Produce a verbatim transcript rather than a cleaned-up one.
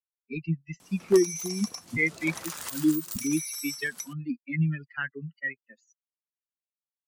It is the sequel to Tetrix's Hollywood, which featured only animal cartoon characters.